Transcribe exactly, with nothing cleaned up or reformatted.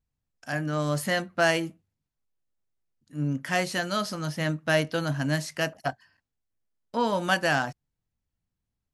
あの、先輩、うん、会社のその先輩との話し方をまだ